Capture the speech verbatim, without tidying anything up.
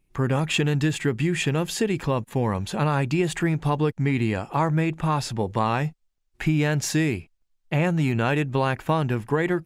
Production and distribution of City Club forums on IdeaStream Public Media are made possible by P N C and the United Black Fund of Greater